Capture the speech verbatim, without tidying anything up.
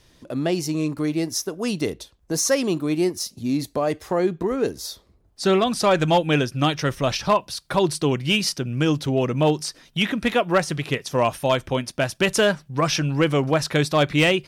amazing ingredients that we did. The same ingredients used by pro brewers. So alongside the Malt Miller's nitro-flushed hops, cold-stored yeast and milled-to-order malts, you can pick up recipe kits for our five points Best Bitter, Russian River West Coast I P A